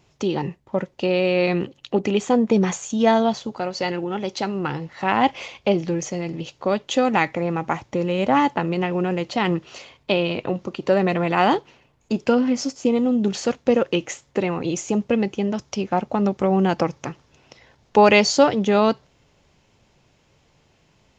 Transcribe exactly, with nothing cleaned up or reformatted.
castigan porque utilizan demasiado azúcar, o sea, en algunos le echan manjar, el dulce del bizcocho, la crema pastelera, también algunos le echan eh, un poquito de mermelada y todos esos tienen un dulzor pero extremo y siempre me tiendo a hostigar cuando pruebo una torta. Por eso yo